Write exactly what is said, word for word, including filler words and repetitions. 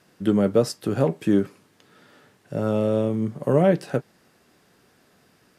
do my best to help you. Um, all right.